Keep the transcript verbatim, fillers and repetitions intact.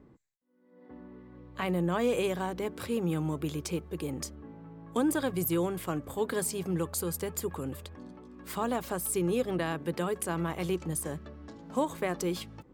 Eine neue Ära der Premium-Mobilität beginnt. Unsere Vision von progressivem Luxus der Zukunft. Voller faszinierender, bedeutsamer Erlebnisse. Hochwertig